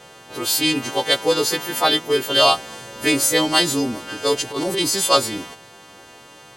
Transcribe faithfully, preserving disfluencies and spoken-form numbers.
patrocínio, de qualquer coisa, eu sempre falei com ele, falei, ó, vencemos mais uma. Então, tipo, eu não venci sozinho.